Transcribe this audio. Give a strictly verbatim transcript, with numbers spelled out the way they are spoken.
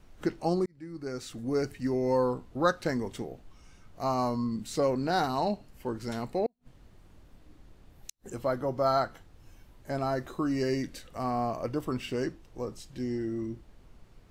You could only do this with your rectangle tool. Um, so now, for example, if I go back and I create uh, a different shape, let's do